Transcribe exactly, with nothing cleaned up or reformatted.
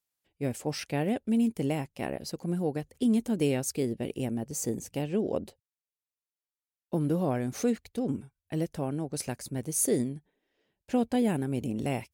Jag är forskare men inte läkare, så kom ihåg att inget av det jag skriver är medicinska råd. Om du har en sjukdom eller tar något slags medicin, prata gärna med din läkare